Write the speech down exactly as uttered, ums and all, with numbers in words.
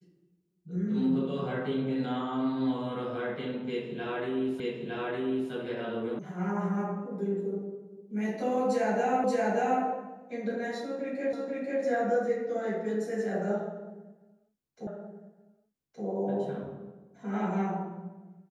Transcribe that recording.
तुमको तो हर टीम के नाम और हर टीम के खिलाड़ी सब याद हो गए। हाँ हाँ बिल्कुल। मैं तो ज्यादा ज्यादा इंटरनेशनल क्रिकेट ज्यादा देखता हूँ आईपीएल से ज्यादा। तो, तो अच्छा। हाँ हाँ।